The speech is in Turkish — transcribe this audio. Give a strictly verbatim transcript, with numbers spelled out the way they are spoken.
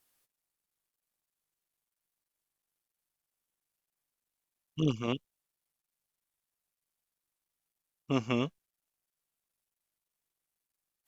Hı hı. Hı hı.